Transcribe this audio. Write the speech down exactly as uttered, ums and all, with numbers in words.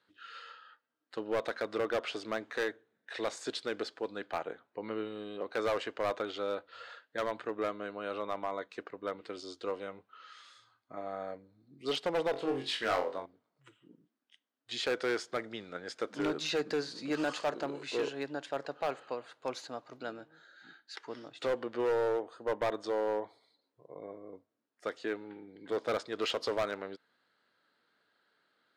to była taka droga przez mękę klasycznej, bezpłodnej pary. Bo my, okazało się po latach, że ja mam problemy, moja żona ma lekkie problemy też ze zdrowiem. Zresztą można to mówić śmiało. Tam. Dzisiaj to jest nagminne, niestety. No dzisiaj to jest jedna czwarta, mówi się, że jedna czwarta par w, Pol- w Polsce ma problemy z płodnością. To by było chyba bardzo e, takie, to teraz niedoszacowanie.